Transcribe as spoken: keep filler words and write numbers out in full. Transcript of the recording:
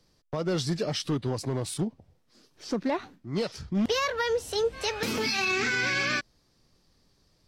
Подождите, а что это у вас на носу? Сопля? Нет. Первым сентября.